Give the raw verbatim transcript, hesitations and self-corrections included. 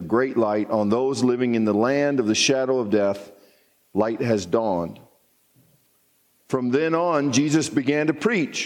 great light. On those living in the land of the shadow of death, light has dawned. From then on, Jesus began to preach.